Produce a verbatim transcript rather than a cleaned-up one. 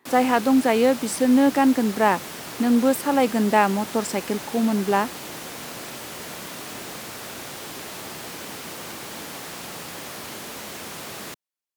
जायहा दंजायो बिसोरनो गानगोनब्रा। नोंबो सालायगोन दा मटर साइकेलखौ मोनब्ला?